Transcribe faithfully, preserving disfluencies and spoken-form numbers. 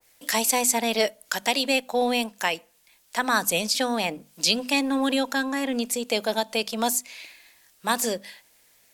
開催される語り部講演会、多摩全生園人権の森を考えるについて伺っていきます。まず、